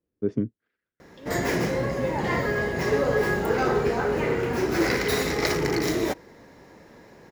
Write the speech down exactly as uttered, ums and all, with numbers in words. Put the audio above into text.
Assim.